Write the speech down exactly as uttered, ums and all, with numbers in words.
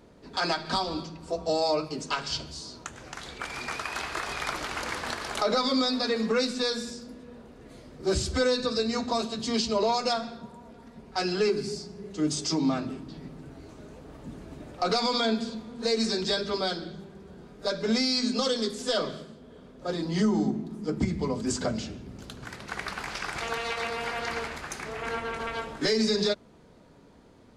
and account for all its actions. A government that embraces the spirit of the new constitutional order and lives to its true mandate. A government, ladies and gentlemen, that believes not in itself, but in you, the people of this country. Ladies and gentlemen,